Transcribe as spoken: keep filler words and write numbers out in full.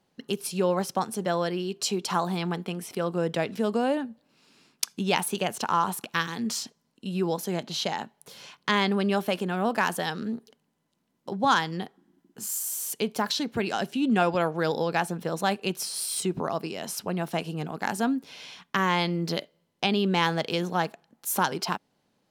it's your responsibility to tell him when things feel good, don't feel good. Yes, he gets to ask, and you also get to share. And when you're faking an orgasm, one, it's actually pretty, if you know what a real orgasm feels like, it's super obvious when you're faking an orgasm. And any man that is like slightly tapped